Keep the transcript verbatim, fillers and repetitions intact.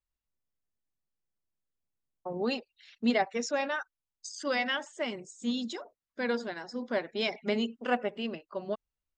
Uy, mira que suena, suena sencillo, pero suena súper bien. Vení, repetime, ¿cómo?